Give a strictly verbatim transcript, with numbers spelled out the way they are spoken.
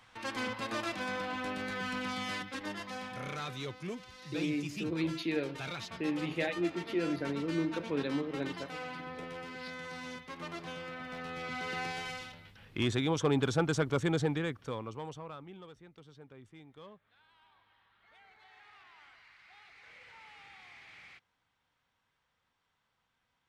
Radio Club veinticinco. Sí, bien chido. Te dije, ay, qué chido, mis amigos, nunca podríamos organizar. Y seguimos con interesantes actuaciones en directo. Nos vamos ahora a mil novecientos sesenta y cinco.